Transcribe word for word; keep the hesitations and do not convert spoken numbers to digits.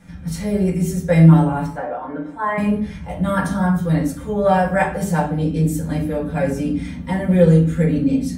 I tell you, this has been my lifesaver on the plane, at night times when it's cooler. Wrap this up and you instantly feel cozy and a really pretty knit.